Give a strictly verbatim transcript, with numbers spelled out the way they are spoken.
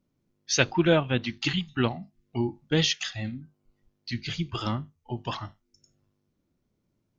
Sa couleur va du gris-blanc au beige crème, du gris-brun au brun.